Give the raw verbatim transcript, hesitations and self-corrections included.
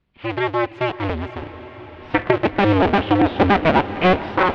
हैदराबाद से आई हूँ सर।